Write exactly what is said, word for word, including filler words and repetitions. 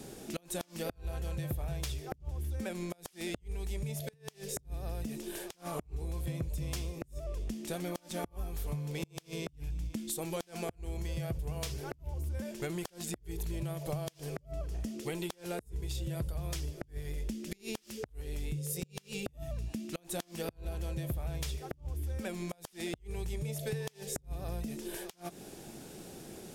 Long time, girl, I don't find you. Remember, say you know, give me space. Oh, yeah. Now I'm moving things. Tell me what you want from me. Yeah. Somebody might know me a problem. When me catch the beat, me no pardon. When the girl see me, she a call me baby crazy. Long time, girl, I don't find you. Remember, say you know, give me space. Oh, yeah. Now